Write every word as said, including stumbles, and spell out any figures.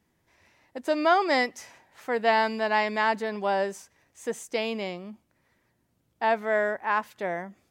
It's a moment for them that I imagine was sustaining ever after.